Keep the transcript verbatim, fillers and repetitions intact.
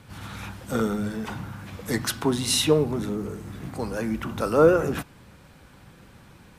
euh, exposition qu'on a eue tout à l'heure.